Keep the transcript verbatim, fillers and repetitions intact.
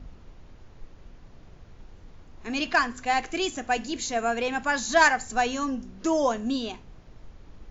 Американская актриса, погибшая во время пожара в своем доме.